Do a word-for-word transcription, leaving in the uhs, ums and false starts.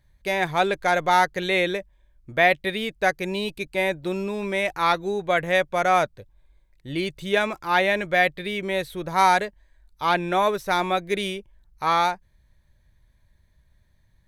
केँ हल करबाक लेल बैटरी तकनीककेँ दुनूमे आगू बढ़य पड़त, लिथियम आयन बैटरीमे सुधार आ नव सामग्री आ